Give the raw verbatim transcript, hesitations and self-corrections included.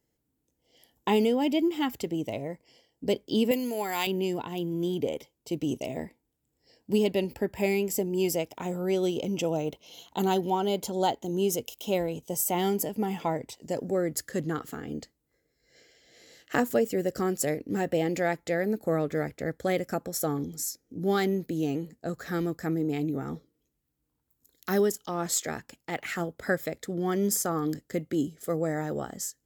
I knew I didn't have to be there, but even more, I knew I needed to be there. We had been preparing some music I really enjoyed, and I wanted to let the music carry the sounds of my heart that words could not find. Halfway through the concert, my band director and the choral director played a couple songs, one being O Come, O Come, Emmanuel. I was awestruck at how perfect one song could be for where I was.